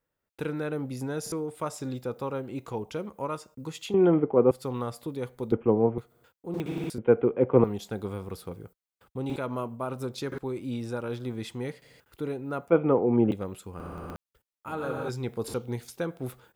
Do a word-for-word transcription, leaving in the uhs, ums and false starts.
trenerem biznesu, facylitatorem i coachem oraz gościnnym wykładowcą na studiach podyplomowych Uniwersytetu Ekonomicznego we Wrocławiu. Monika ma bardzo ciepły i zaraźliwy śmiech, który na pewno umili Wam słuchanie. Ale bez niepotrzebnych wstępów